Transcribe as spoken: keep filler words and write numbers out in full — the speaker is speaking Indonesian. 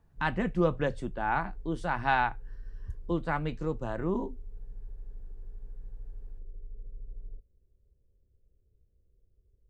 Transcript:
Ada dua belas juta usaha ultramikro baru